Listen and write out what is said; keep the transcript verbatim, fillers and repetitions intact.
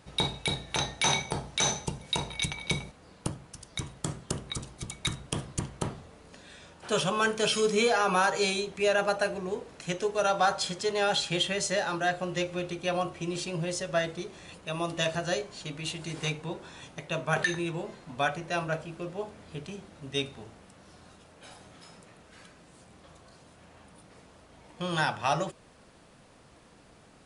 তো সম্মানিত সুধী, আমার এই পেয়ারা পাতাগুলো থেতু করা বা ছেঁচে নেওয়া শেষ হয়েছে। আমরা এখন দেখব এটি কেমন ফিনিশিং হয়েছে বা এটি কেমন দেখা যায় সেই বিষয়টি দেখব। একটা বাটি নিব, বাটিতে আমরা কি করব এটি দেখব। হুম না ভালো